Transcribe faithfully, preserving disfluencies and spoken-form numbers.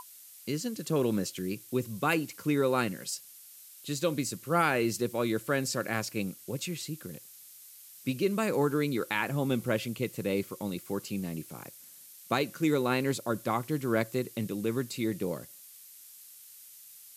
isn't a total mystery with Bite clear aligners. Just don't be surprised if all your friends start asking, what's your secret? Begin by ordering your at-home impression kit today for only fourteen ninety-five. Bite clear aligners are doctor-directed and delivered to your door.